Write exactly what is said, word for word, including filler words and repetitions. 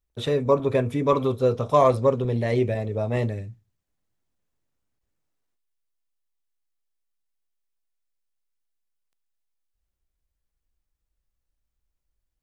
شايف برضو كان في برضو ت- تقاعس برضو من اللعيبه يعني بامانه يعني.